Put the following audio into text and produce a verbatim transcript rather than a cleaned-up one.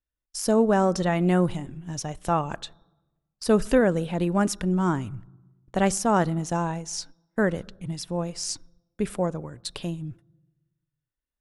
So well did I know him, as I thought, so thoroughly had he once been mine, that I saw it in his eyes, heard it in his voice, before the words came.